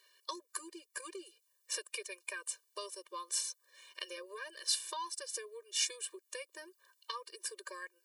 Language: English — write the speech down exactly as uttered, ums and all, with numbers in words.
"Oh, goody, goody," said Kit and Kat, both at once, and they ran as fast as their wooden shoes would take them out into the garden.